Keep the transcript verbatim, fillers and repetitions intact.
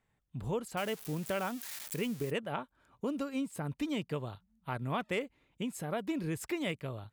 ᱵᱷᱳᱨ ᱥᱟᱲᱮ ᱯᱩᱱ ᱴᱟᱲᱟᱝ ᱨᱮᱧ ᱵᱮᱨᱮᱫᱼᱟ ᱩᱱᱫᱚ ᱤᱧ ᱥᱟᱹᱱᱛᱤᱧ ᱟᱹᱭᱠᱟᱹᱣᱟ ᱟᱨ ᱱᱚᱶᱟᱛᱮ ᱤᱧ ᱥᱟᱨᱟᱫᱤᱱ ᱨᱟᱹᱥᱠᱟᱹᱧ ᱟᱹᱭᱠᱟᱹᱣᱟ ᱾